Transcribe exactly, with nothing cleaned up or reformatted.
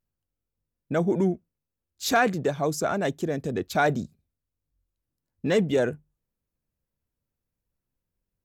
Na huɗu, Chadi da Hausa ana kiranta da Chadi. Na biyar,